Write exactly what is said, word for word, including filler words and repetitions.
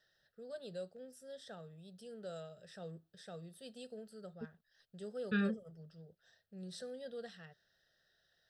如果你的工资少于一定的少少于最低工资的话，你就会有各种嗯的补助。你生越多的孩子。